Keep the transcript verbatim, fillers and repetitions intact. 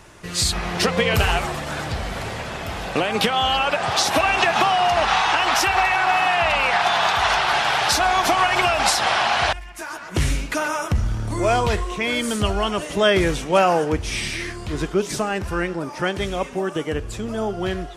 Trippier now. Lingard, splendid ball, and Dele Alli! Two for England. Well, it came in the run of play as well, which was a good sign for England. Trending upward, they get a two nil win